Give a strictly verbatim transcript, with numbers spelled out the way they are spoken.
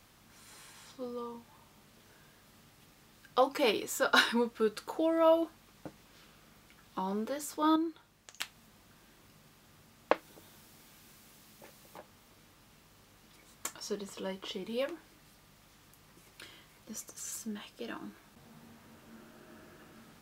Flow. Okay, so I will put Coro on this one. So this light shade here. Just smack it on.